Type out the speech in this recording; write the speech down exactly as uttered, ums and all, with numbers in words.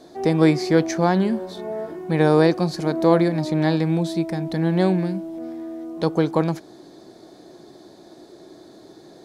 Tengo dieciocho años, me gradué del Conservatorio Nacional de Música Antonio Neumann, toco el corno